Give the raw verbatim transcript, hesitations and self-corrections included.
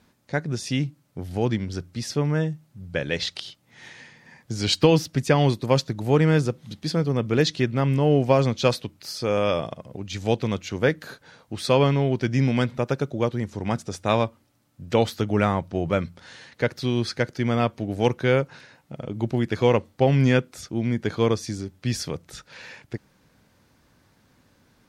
как да си водим, записваме бележки. Защо специално за това ще говорим? За записването на бележки е една много важна част от, от живота на човек, особено от един момент нататък, когато информацията става доста голяма по обем. Както, както има една поговорка, глуповите хора помнят, умните хора си записват.